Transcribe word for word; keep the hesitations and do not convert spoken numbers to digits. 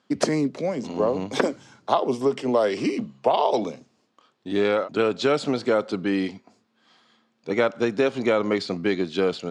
eighteen points, bro. Mm-hmm. I was looking like he balling. Yeah, the adjustments got to be, they got, they definitely got to make some big adjustments.